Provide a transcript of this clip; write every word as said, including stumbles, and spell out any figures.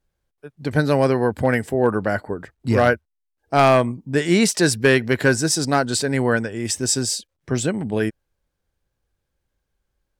it depends on whether we're pointing forward or backward, yeah. right? Um, the East is big because this is not just anywhere in the East. This is presumably